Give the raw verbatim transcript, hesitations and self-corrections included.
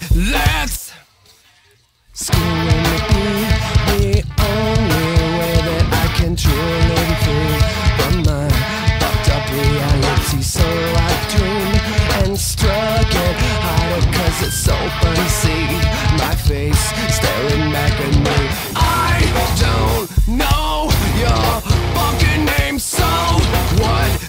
Let's school and be the only way that I can truly be free from my fucked up reality. So I dream and struggle harder, cause it's so fun to see my face staring back at me. I don't know your fucking name, so what